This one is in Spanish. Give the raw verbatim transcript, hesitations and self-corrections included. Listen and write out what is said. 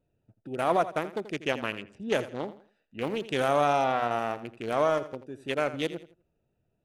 Duraba tanto que te amanecías, ¿no? Yo me quedaba, me quedaba, ponte, si era viernes,